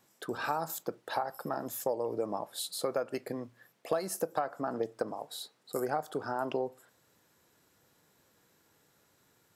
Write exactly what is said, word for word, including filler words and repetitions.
to have the Pac-Man follow the mouse, so that we can place the Pac-Man with the mouse. So we have to handle